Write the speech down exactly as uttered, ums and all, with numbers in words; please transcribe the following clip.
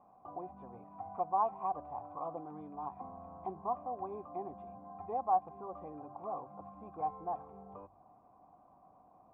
Oyster reefs provide habitat for other marine life and buffer wave energy, thereby facilitating the growth of seagrass meadows.